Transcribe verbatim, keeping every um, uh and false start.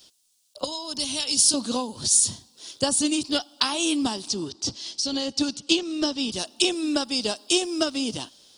Oh, der Herr ist so groß, dass er nicht nur einmal tut, sondern er tut immer wieder, immer wieder, immer wieder.